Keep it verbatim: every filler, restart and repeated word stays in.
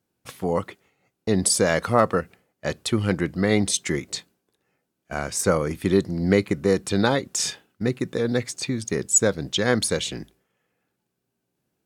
Fork in Sag Harbor at two hundred Main Street. Uh, so if you didn't make it there tonight, make it there next Tuesday at seven, jam session.